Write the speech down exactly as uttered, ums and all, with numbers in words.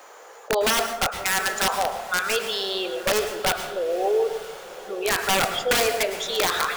กลัวว่าแบบงานมันจะออกมาไม่ดีหรือว่าแบบหนูหนูอยากจะแบบช่วยเต็มที่อะค่ะ